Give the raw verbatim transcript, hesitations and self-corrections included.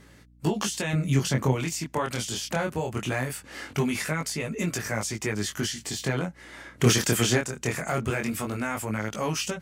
Bolkestein joeg zijn coalitiepartners de stuipen op het lijf door migratie en integratie ter discussie te stellen, door zich te verzetten tegen uitbreiding van de NAVO naar het oosten